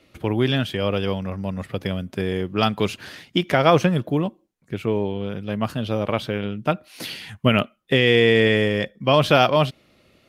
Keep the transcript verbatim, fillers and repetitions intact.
por Williams y ahora lleva unos monos prácticamente blancos y cagados en el culo. Que eso, la imagen esa de Russell tal. Bueno, eh, vamos a... Vamos